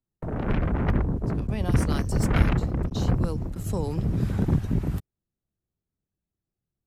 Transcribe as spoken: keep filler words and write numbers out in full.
It's got very nice lines, this note, and she will perform